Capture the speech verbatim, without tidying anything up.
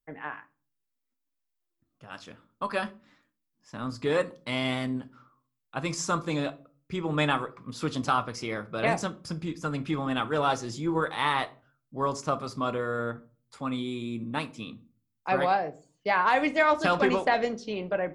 I'm at. Gotcha. Okay. Sounds good. And I think something that people may not, I'm switching topics here, but yeah. I think some, some, something people may not realize is you were at World's Toughest Mudder twenty nineteen. Correct? I was. Yeah. I was there also Tell twenty seventeen, people, but I